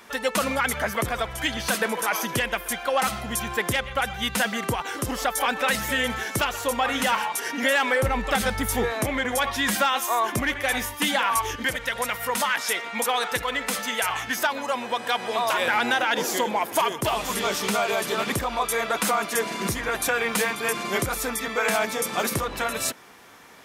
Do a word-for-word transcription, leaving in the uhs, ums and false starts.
tegeko n'umwamikazi bakaza kwigisha demokarasi igenda Afrika warakubititse gay pride yitabirwa kurusha fundraising za Somalia inga y'amayobora mutagatifu mu miri wa Jesus muri Karistia imbe bitego na fromage mugabo gatego n'ingutiya risankura mu bagabo nzanda nararisoma fapa national yaje nari kamagenda kanje injira cyari ndende nkase ndi imbere yanjye Aristotle